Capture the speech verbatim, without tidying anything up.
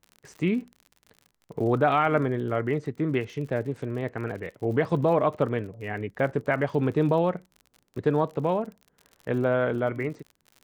اكس تي، وده اعلى من ال أربعين ستين ب عشرين تلاتين في المية كمان اداء، وبياخد باور اكتر منه. يعني الكارت بتاعي بياخد ميتين باور، ميتين واط باور، ال ال أربعين ستين